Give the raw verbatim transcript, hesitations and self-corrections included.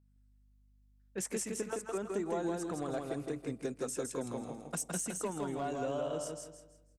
Es que si te das cuenta, igual es como la gente que intenta hacer como, así como igual los